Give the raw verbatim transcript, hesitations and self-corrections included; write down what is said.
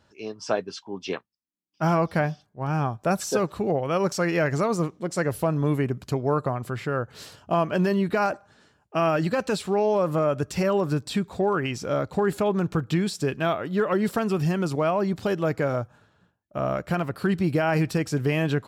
inside the school gym. Oh, okay. Wow. That's so, so cool. That looks like, yeah, because that was a, looks like a fun movie to, to work on for sure. Um, and then you got uh, you got this role of uh, the Tale of the Two Corys. Uh, Corey Feldman produced it. Now, you're, are you friends with him as well? You played like a uh, kind of a creepy guy who takes advantage of